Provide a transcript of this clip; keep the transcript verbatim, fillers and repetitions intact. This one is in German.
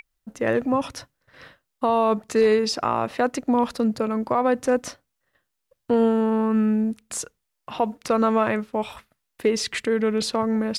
T L gemacht, habe das auch fertig gemacht und da dann gearbeitet und habe dann aber einfach festgestellt oder sagen müssen,